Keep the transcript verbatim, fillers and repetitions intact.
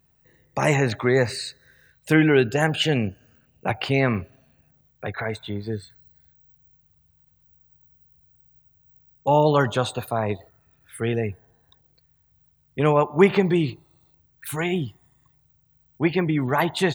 by his grace, through the redemption that came by Christ Jesus. All are justified freely. You know what? We can be free. We can be righteous